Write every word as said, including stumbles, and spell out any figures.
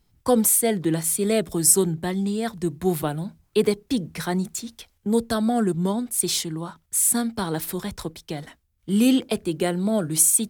comme celle de la célèbre zone balnéaire de Beauvallon et des pics granitiques, notamment le Morne séchelois, ceint par la forêt tropicale. L'île est également le site